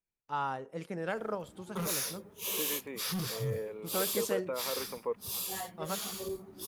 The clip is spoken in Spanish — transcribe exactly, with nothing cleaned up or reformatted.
al el general Ross, tú sabes cuál es, ¿no? Sí, sí, sí. El ¿Tú sabes qué es el Harrison Ford? Ajá.